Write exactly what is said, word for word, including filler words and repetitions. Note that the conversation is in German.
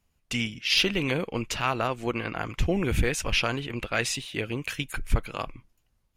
Die Schillinge und Taler wurden in einem Tongefäß wahrscheinlich im Dreißigjährigen Krieg vergraben.